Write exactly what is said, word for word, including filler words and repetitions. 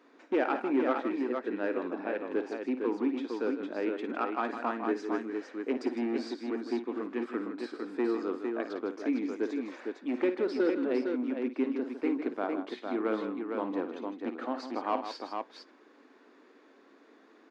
Yeah, I think you've actually hit the nail on the head, that people reach a certain age, and I, I find this with interviews with people from different fields of expertise, that you get to a certain age and you begin to think about your own longevity, because perhaps